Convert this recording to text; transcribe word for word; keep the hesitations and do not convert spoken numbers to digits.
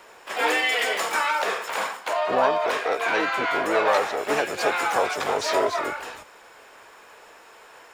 One thing that made people realize that we had to take the culture more seriously.